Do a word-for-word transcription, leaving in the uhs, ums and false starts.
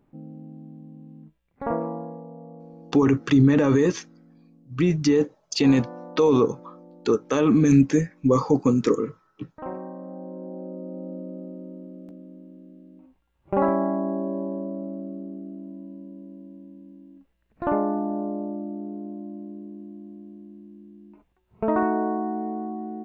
Por primera vez, Bridget tiene todo totalmente bajo control.